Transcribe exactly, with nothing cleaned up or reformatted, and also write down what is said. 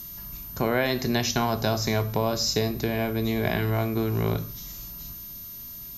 Korea International Hotel Singapore Sian Tuan Avenue and Rangoon Road